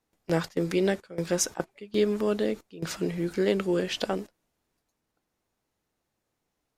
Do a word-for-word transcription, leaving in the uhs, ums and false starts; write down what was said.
Nach dem Wiener Kongress abgegeben wurde, ging von Hügel in Ruhestand.